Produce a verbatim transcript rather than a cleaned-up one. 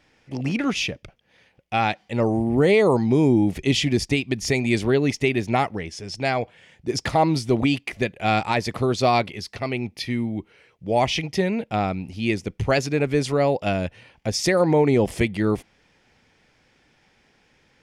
leadership. Uh, in a rare move, issued a statement saying the Israeli state is not racist. Now, this comes the week that uh, Isaac Herzog is coming to Washington. Um, he is the president of Israel, uh, a ceremonial figure.